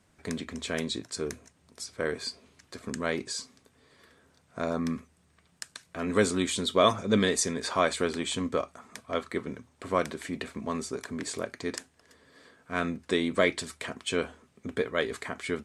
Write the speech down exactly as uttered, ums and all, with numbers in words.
and you can change it to, to various different rates. Um, and resolution as well. At the minute it's in its highest resolution, but I've given provided a few different ones that can be selected. And the rate of capture, the bit rate of capture of